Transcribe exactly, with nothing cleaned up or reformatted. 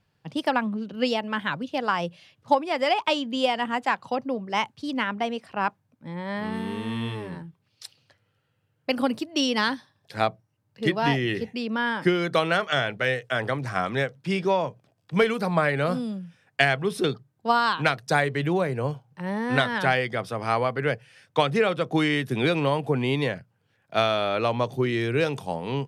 ที่กำลังเรียนมหาวิทยาลัยผมอยากจะได้ไอเดียนะคะจากโค้ชหนุ่มและพี่น้ำได้ไหมครับอ่าเป็นคนคิดดีนะครับคิดดีคิดดีมากคือตอนน้ำอ่านไปอ่านคำถามเนี่ยพี่ก็ไม่รู้ทำไมเนาะแอบรู้สึกว่าหนักใจไปด้วยเนาะหนักใจกับสภาวะไปด้วยก่อนที่เราจะคุยถึงเรื่องน้องคนนี้เนี่ย เอ่อ เรามาคุยเรื่องของ